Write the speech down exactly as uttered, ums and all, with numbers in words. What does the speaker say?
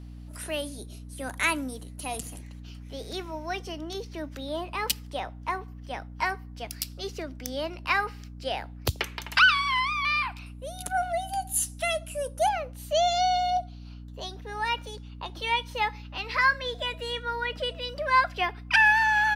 Crazy, so I need to tell you something. The evil wizard needs to be in elf jail, elf jail, elf jail, needs to be in elf jail. Ah! The evil wizard strikes again, see? Thanks for watching X O X O, and help me get the evil wizard into elf jail. Ah!